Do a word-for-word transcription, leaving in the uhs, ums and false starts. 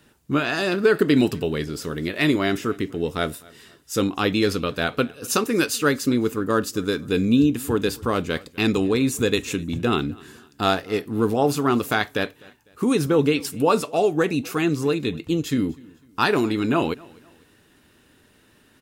But there could be multiple ways of sorting it. Anyway, I'm sure people will have some ideas about that. But something that strikes me with regards to the, the need for this project and the ways that it should be done, uh, it revolves around the fact that Who is Bill Gates was already translated into, I don't even know,